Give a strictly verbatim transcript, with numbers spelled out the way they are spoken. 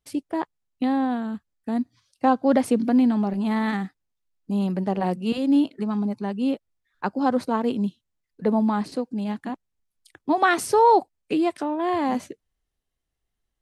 sih Kak. Ya kan. Kak, aku udah simpen nih nomornya. Nih, bentar lagi nih, lima menit lagi. Aku harus lari nih. Udah mau masuk nih ya Kak. Mau masuk. Iya kelas.